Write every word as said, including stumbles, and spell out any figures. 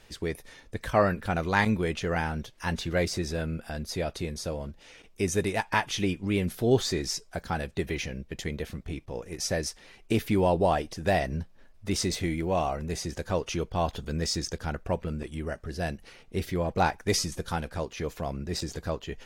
with the current kind of language around anti-racism and C R T and so on is that it actually reinforces a kind of division between different people. It says, if you are white, then this is who you are, and this is the culture you're part of, and this is the kind of problem that you represent. If you are black, this is the kind of culture you're from, this is the culture.